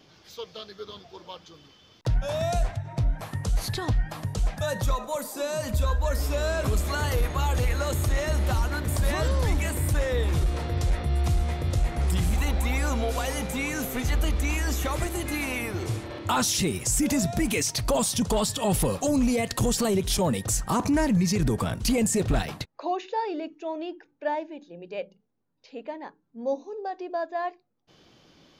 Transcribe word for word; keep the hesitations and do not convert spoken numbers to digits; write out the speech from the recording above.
শ্রদ্ধা নিবেদন করবার জন্য। স্টপ। জবর সেল জবর সেল হোসলা এবার এলো সেল, দারুণ সেল, বিগেস্ট সেল। টিভিতে ডিল, মোবাইলে ডিল, ফ্রিজেতে ডিল, সবেতে ডিল। আসছে সিটিজ biggest cost to cost offer only at Khosla electronics, আপনার নিজের দোকান। TNC applied. খোসলা ইলেকট্রনিক প্রাইভেট লিমিটেড, ঠিকানা মোহনবাটি বাজার,